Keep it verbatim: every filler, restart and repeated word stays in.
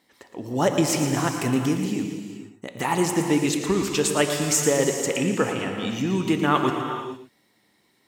What is he not going to give you? That is the biggest proof. Just like he said to Abraham, you did not with